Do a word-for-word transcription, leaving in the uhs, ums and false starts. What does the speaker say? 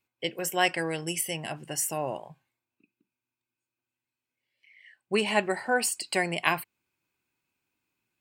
It was like a releasing of the soul. We had rehearsed during the afternoon.